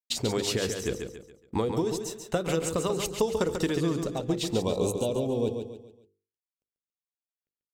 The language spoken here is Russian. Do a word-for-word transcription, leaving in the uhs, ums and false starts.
личного счастья. Мой гость также рассказал, что характеризует обычного здорового